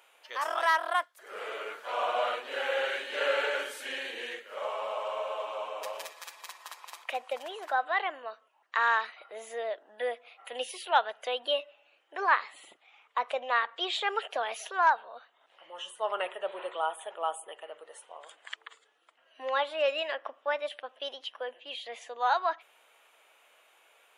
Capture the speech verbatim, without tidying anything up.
Ararat. Kada mi izgovaramo a, z, b, to nisu slova, to je glas. A kad napišemo, to je slovo. A može slovo nekada bude glasa, glas nekada bude slovo? Može jedino ako pojedeš papirić koji piše slovo.